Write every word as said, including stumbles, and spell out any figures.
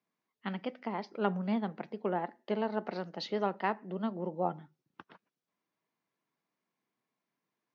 En aquest cas, la moneda en particular té la representació del cap d'una gorgona.